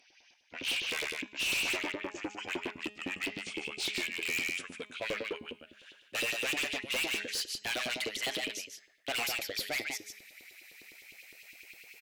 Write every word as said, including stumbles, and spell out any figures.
from the common woman, that it rendered him dangerous not only to his enemies, but also to his friends.